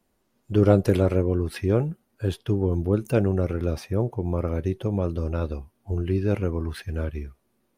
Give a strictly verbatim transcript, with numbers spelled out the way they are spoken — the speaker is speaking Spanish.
Durante la Revolución, estuvo envuelta en una relación con Margarito Maldonado, un líder revolucionario.